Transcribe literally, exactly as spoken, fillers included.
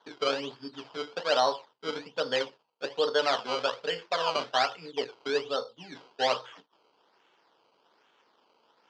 se torne no Distrito Federal, sendo que também é coordenador da Frente Parlamentar em Defesa do Esporte.